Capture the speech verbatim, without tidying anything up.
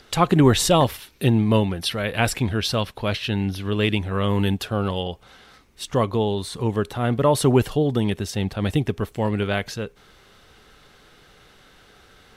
talking to herself in moments, right? Asking herself questions, relating her own internal struggles over time, but also withholding at the same time. I think the performative accent